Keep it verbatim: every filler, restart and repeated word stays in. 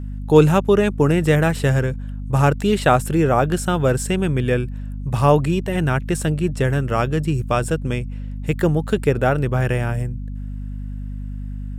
कोल्हापुर ऐं पुणे जहिड़ा शहर भारतीय शास्त्रीय राॻ सां वरिसे में मिलियल भावगीत ऐं नाट्य संगीत जहिड़नि राॻ जी हिफ़ाज़त में हिक मुख्य किरदार निभाए रहिया आहिनि।